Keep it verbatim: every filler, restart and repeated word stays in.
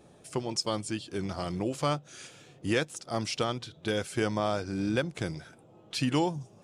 fünfundzwanzig in Hannover. Jetzt am Stand der Firma Lemken. Thilo,